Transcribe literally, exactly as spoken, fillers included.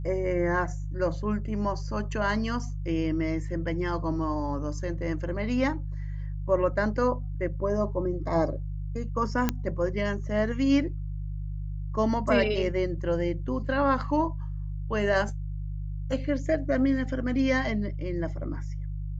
Eh, has- los últimos ocho años eh, me he desempeñado como docente de enfermería, por lo tanto te puedo comentar qué cosas te podrían servir como para que Sí, dentro de tu trabajo puedas ejercer también enfermería en, en la farmacia.